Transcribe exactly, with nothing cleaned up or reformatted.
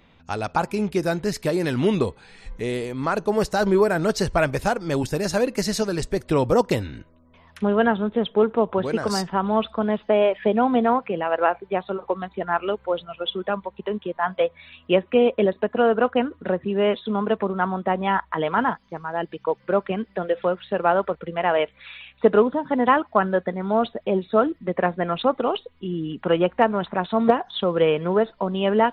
a la par que inquietantes que hay en el mundo. Eh, Mar, ¿cómo estás? Muy buenas noches. Para empezar, me gustaría saber qué es eso del espectro broken. Muy buenas noches, Pulpo. Pues buenas. Sí, comenzamos con este fenómeno que la verdad ya solo con mencionarlo pues nos resulta un poquito inquietante. Y es que el espectro de Brocken recibe su nombre por una montaña alemana llamada el Pico Brocken, donde fue observado por primera vez. Se produce en general cuando tenemos el sol detrás de nosotros y proyecta nuestra sombra sobre nubes o niebla